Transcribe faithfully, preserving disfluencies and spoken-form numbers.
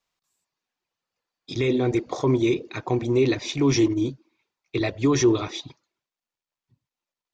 Il est l'un des premiers à combiner la phylogénie et la biogéographie.